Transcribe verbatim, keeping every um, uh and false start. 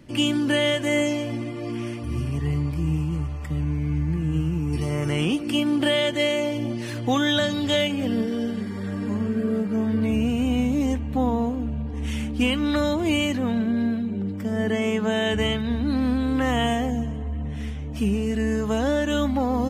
இறங்கிய கண்ணீரனைக்கின்றதே உள்ளங்கையில் ஒழுகும் நீர் போல் என்னுயிரும் கரைவதென்ன இருவருமோ